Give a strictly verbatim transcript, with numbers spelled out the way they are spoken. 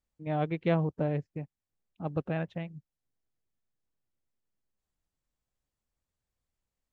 या आगे क्या होता है इसके, आप बताना चाहेंगे?